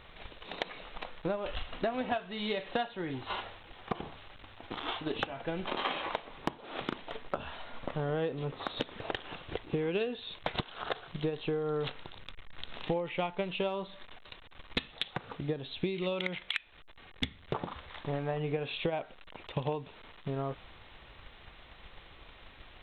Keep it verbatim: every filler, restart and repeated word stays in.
Then we, then we have the accessories for the shotgun. Alright, and let's, here it is. You get your four shotgun shells. You get a speed loader. And then you get a strap to hold, you know,